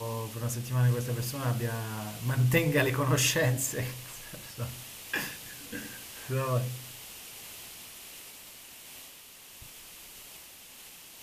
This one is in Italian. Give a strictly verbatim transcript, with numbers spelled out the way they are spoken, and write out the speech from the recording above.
per una settimana questa persona abbia, mantenga le conoscenze. No.